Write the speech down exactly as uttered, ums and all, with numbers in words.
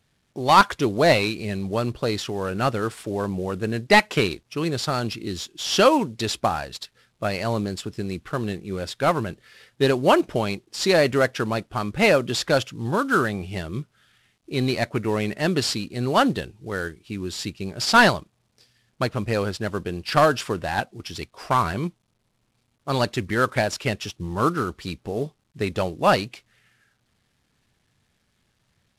locked away in one place or another for more than a decade. Julian Assange is so despised by elements within the permanent U S government that at one point, C I A Director Mike Pompeo discussed murdering him in the Ecuadorian embassy in London, where he was seeking asylum. Mike Pompeo has never been charged for that, which is a crime. Unelected bureaucrats can't just murder people they don't like.